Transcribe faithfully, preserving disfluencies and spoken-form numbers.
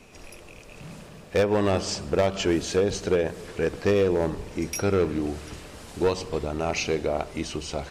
Evo nas, braćo i sestre, pred telom i krvlju Gospoda našega Isusa